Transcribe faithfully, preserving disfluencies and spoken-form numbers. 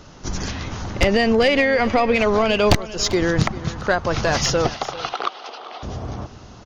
And then later, I'm probably gonna run it over with the scooter and crap like that, so...